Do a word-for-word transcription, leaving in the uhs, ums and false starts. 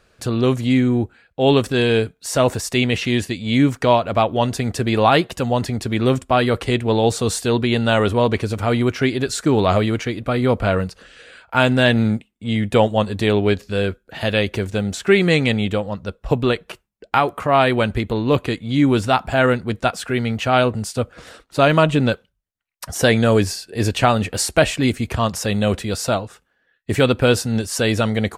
to love you, all of the self-esteem issues that you've got about wanting to be liked and wanting to be loved by your kid will also still be in there as well because of how you were treated at school or how you were treated by your parents. And then you don't want to deal with the headache of them screaming, and you don't want the public outcry when people look at you as that parent with that screaming child and stuff. So I imagine that saying no is, is a challenge, especially if you can't say no to yourself. If you're the person that says, I'm going to